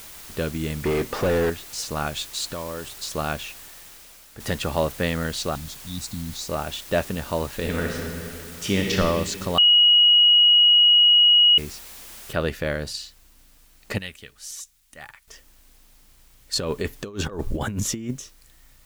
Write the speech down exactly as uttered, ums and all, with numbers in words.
W N B A players slash stars slash potential Hall of Famers slash All-Stars slash definite Hall of Famers. Tina Charles, Kalani, Kelly Ferris. Connecticut was stacked. So if those are one seeds,